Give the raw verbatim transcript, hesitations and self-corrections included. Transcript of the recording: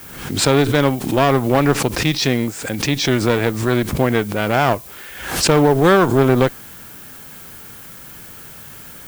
So there's been a lot of wonderful teachings and teachers that have really pointed that out. So what we're really looking